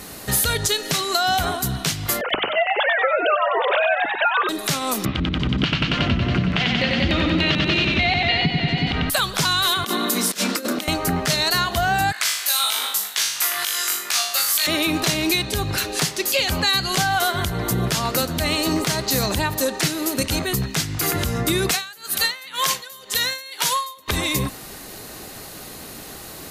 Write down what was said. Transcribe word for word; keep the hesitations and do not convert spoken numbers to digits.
Searching for love. Somehow we seem to think that our words are the same thing it took to get that love. All the things that you'll have to do to keep it. You got